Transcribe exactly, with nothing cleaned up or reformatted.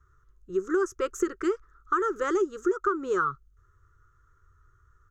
இவ்ளோ ஸ்பெக்ஸ் இருக்கு, ஆனா விலை இவ்ளோ கம்மியா?